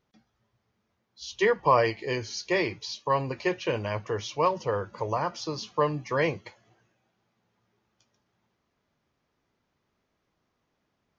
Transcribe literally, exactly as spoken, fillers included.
Steerpike escapes from the kitchen after Swelter collapses from drink.